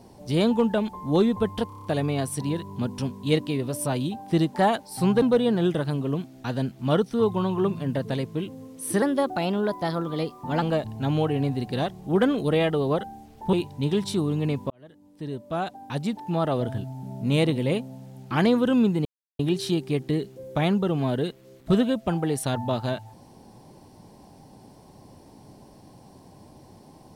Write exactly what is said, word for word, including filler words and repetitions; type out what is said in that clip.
ஜெயங்கொண்டம் ஓய்வு பெற்ற தலைமை ஆசிரியர் மற்றும் இயற்கை விவசாயி திரு க சுந்தம்பரிய நெல் ரகங்களும் அதன் மருத்துவ குணங்களும் என்ற தலைப்பில் சிறந்த பயனுள்ள தகவல்களை வழங்க நம்மோடு இணைந்திருக்கிறார். உடன் உரையாடுபவர் நிகழ்ச்சி ஒருங்கிணைப்பாளர் திரு ப அஜித்குமார் அவர்கள். நேயர்களே, அனைவரும் இந்த நிகழ்ச்சியை கேட்டு பயன்பெறுமாறு புதுகை பண்பலை சார்பாக